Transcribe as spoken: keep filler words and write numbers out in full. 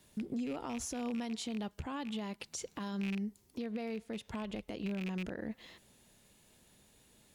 You also mentioned a project, um, your very first project that you remember.